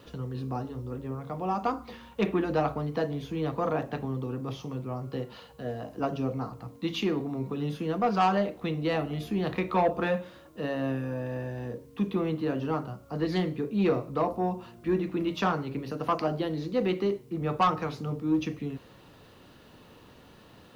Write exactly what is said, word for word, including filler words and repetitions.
se non mi sbaglio, non dovrei dire una cavolata, e quello della quantità di insulina corretta che uno dovrebbe assumere durante eh, la giornata. Dicevo comunque l'insulina basale, quindi è un'insulina che copre eh, tutti i momenti della giornata. Ad esempio io dopo più di quindici anni che mi è stata fatta la diagnosi di diabete, il mio pancreas non produce più